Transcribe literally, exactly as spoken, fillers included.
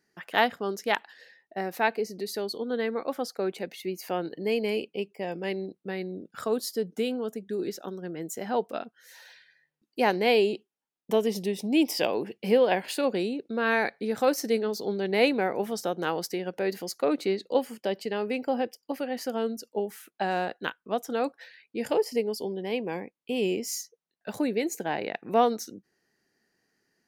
krijg. Want ja, uh, vaak is het dus zo als ondernemer of als coach heb je zoiets van, nee, nee, ik, uh, mijn, mijn grootste ding wat ik doe is andere mensen helpen. Ja, nee, dat is dus niet zo. Heel erg sorry, maar je grootste ding als ondernemer, of als dat nou als therapeut of als coach is, of dat je nou een winkel hebt of een restaurant of uh, nou, wat dan ook. Je grootste ding als ondernemer is een goede winst draaien. Want